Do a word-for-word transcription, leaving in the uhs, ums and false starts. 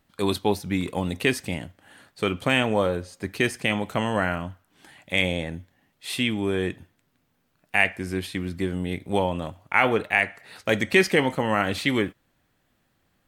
it was supposed to be on the kiss cam. So the plan was the kiss cam would come around and she would act as if she was giving me, well, no, I would act like the kiss cam would come around and she would